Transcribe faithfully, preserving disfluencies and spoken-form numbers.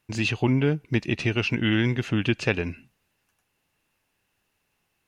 sich runde, mit ätherischen Ölen gefüllte Zellen.